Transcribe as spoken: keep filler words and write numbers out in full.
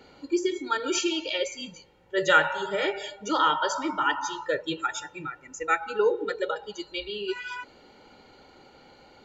क्योंकि सिर्फ मनुष्य एक ऐसी प्रजाति है जो आपस में बातचीत करती है भाषा के माध्यम से। बाकी लोग मतलब बाकी जितने भी